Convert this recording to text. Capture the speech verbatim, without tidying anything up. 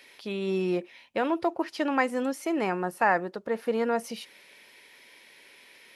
que eu não tô curtindo mais ir no cinema, sabe, eu tô preferindo assistir